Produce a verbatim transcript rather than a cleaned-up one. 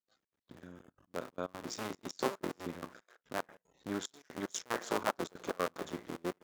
ya but but honestly it's so crazy you know like you you strive so hard to secure a G P A